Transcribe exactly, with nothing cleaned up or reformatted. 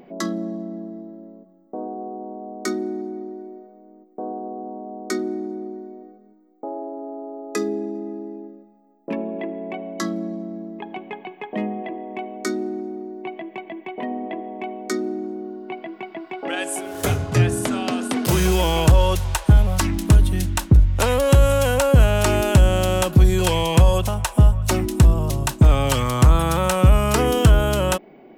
Who you want hold? I'ma put you. Uh, who you want hold?